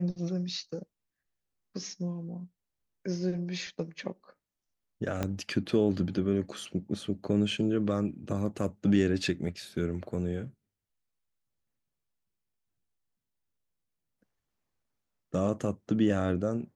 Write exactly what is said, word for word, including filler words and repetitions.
izlemişti kısmı ama. Üzülmüştüm çok. Ya kötü oldu, bir de böyle kusmuk kusmuk konuşunca ben daha tatlı bir yere çekmek istiyorum konuyu. Daha tatlı bir yerden